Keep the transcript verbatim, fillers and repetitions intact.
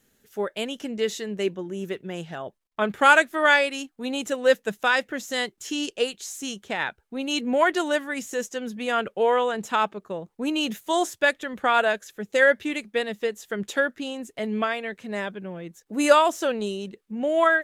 for any condition they believe it may help. On product variety, we need to lift the five percent T H C cap. We need more delivery systems beyond oral and topical. We need full-spectrum products for therapeutic benefits from terpenes and minor cannabinoids. We also need more